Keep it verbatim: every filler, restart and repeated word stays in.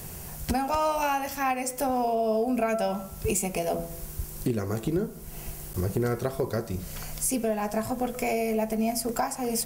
Vengo a dejar esto un rato y se quedó. ¿Y la máquina? La máquina la trajo Katy. Sí, pero la trajo porque la tenía en su casa y es